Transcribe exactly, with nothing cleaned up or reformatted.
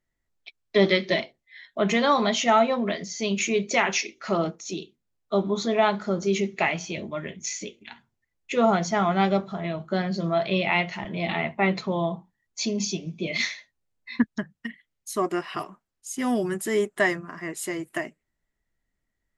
对对对，我觉得我们需要用人性去嫁取科技，而不是让科技去改写我们人性啊。就好像我那个朋友跟什么 A I 谈恋爱，拜托清醒点。说得好，希望我们这一代嘛，还有下一代